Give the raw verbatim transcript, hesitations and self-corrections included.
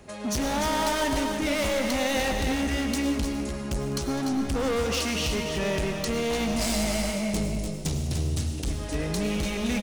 जानते हैं फिर भी हम कोशिश करते हैं।